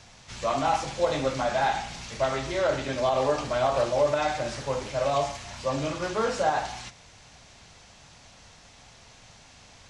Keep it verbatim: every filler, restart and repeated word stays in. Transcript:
So I'm not supporting with my back. If I were here, I'd be doing a lot of work with my upper and lower back trying to support the kettlebells. So I'm going to reverse that.